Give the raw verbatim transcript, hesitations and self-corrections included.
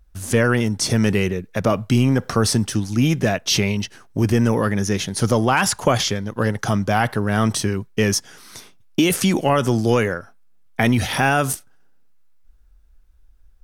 very intimidated about being the person to lead that change within the organization. So the last question that we're going to come back around to is, if you are the lawyer and you have